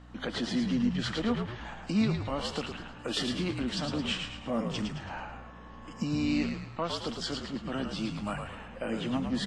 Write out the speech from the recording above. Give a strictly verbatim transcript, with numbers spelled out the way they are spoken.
отец Евгений Пискарев и пастор Сергей Александрович Панкин, и пастор церкви «Парадигма», евангельский